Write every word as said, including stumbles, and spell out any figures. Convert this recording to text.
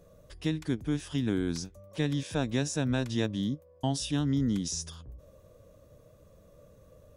Quelque peu frileuse. Khalifa Gassama Diaby, ancien ministre.